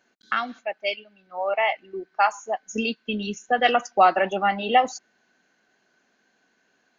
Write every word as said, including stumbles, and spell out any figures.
Ha un fratello minore, Lucas, slittinista della squadra giovanile austriaca.